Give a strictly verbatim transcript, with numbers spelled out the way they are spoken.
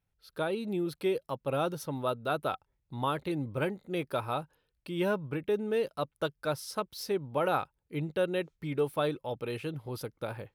Sky news के अपराध संवाददाता मार्टिन ब्रंट ने कहा कि यह ब्रिटेन में अब तक का सबसे बड़ा इंटरनेट पीडोफ़ाइल ऑपरेशन हो सकता है।